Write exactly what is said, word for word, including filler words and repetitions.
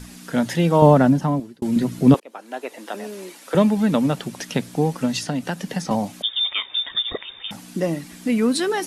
그런 트리거라는 상황을 우리도 운 없게 만나게 된다면 음. 그런 부분이 너무나 독특했고 그런 시선이 따뜻해서 네. 근데 요즘에